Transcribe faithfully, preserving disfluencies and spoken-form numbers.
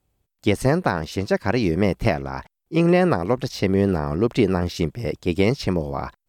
계산당 신자 가르 유메 태라 잉랜나 롭트 체면나 롭지 낭신베 개겐 치모와